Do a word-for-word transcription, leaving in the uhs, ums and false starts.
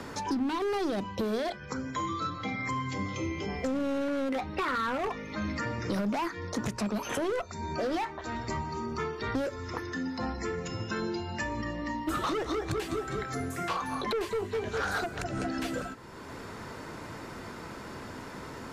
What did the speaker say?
Gimana ya, Dek? Hmm, nggak tahu. Ya udah, kita cari aja yuk. Iya. Yuk. Tuh, tuh, tuh.